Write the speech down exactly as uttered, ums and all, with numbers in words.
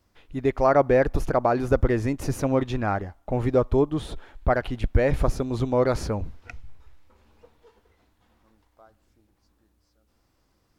E declaro abertos os trabalhos da presente sessão ordinária. Convido a todos para que de pé façamos uma oração.